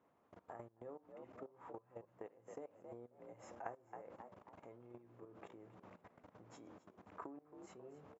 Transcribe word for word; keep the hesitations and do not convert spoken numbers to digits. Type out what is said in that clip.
I know people who have the exact name as Isaac Henry Burkill, Jit Koon Ch'ng,